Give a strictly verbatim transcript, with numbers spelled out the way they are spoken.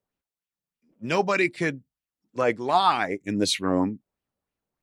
nobody could like lie in this room